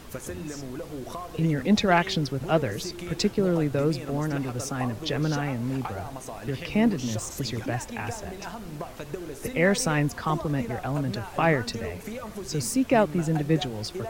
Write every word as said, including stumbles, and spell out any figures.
In your interactions with others, particularly those born under the sign of Gemini and Libra, your candidness is your best asset. The air signs complement your element of fire today, so seek out these individuals for